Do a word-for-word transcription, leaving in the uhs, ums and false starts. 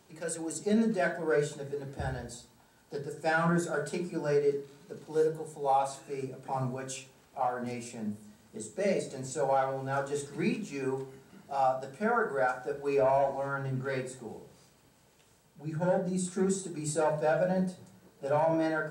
because it was in the Declaration of Independence that the founders articulated the political philosophy upon which our nation is based. And so I will now just read you uh, the paragraph that we all learned in grade school. We hold these truths to be self-evident, that all men are